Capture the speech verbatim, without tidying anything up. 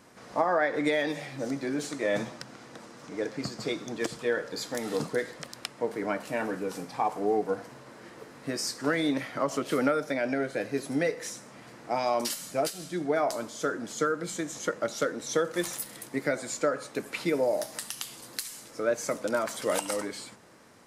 All right, again, let me do this again. You get a piece of tape, you can just stare at the screen real quick. Hopefully my camera doesn't topple over his screen. Also, too, another thing I noticed that his mix um, doesn't do well on certain surfaces, a certain surface, because it starts to peel off. So that's something else too I noticed.